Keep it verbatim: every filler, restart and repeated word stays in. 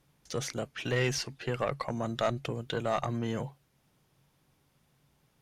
Estas la plej supera komandanto de la armeo.